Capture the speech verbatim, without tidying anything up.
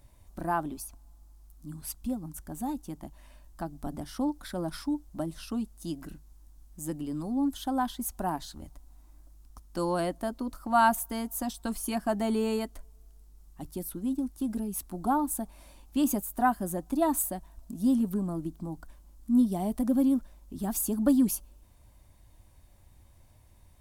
«Правлюсь». Не успел он сказать это, как подошел к шалашу большой тигр. Заглянул он в шалаш и спрашивает: «Кто это тут хвастается, что всех одолеет?» Отец увидел тигра, испугался, весь от страха затрясся, еле вымолвить мог: «Не я это говорил, я всех боюсь».